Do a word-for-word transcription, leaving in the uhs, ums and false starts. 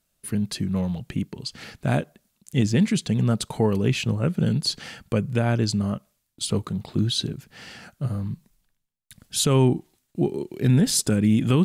different to normal people's. That is interesting, and that's correlational evidence, but that is not so conclusive. Um, so in this study, those